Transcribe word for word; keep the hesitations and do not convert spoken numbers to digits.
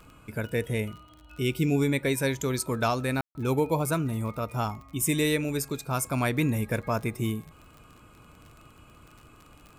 करते थे। एक ही मूवी में कई सारी स्टोरीज को डाल देना लोगों को हजम नहीं होता था, इसीलिए ये मूवीज कुछ खास कमाई भी नहीं कर पाती थी।